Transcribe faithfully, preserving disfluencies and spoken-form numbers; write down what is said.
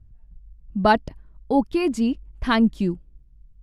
but okay ਜੀ thank you